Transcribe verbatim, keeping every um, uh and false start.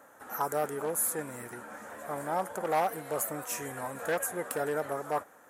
ha dadi rossi e neri, a un altro l'ha il bastoncino, a un terzo gli occhiali e la barba